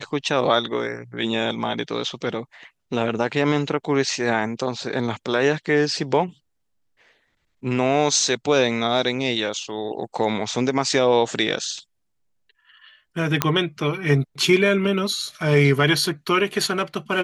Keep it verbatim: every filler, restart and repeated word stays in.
He escuchado algo de Viña del Mar y todo eso, pero la verdad que ya me entró curiosidad. Entonces, en las playas que decís vos, no se pueden nadar en ellas o, o cómo, son demasiado frías. Mira, te comento, en Chile al menos hay varios sectores que son aptos para